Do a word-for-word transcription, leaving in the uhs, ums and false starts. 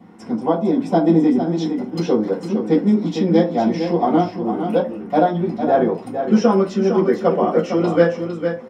sıkıntı var. Diyelim ki sen denize gittin, çıktın, duş alacaksın. Teknenin içinde, yani şu ana bölümde herhangi bir gider yok. Duş almak için de buradaki kapağı açıyoruz ve